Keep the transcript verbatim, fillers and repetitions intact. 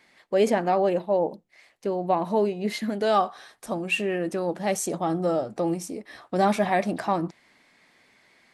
我一想到我以后就往后余生都要从事就我不太喜欢的东西，我当时还是挺抗拒。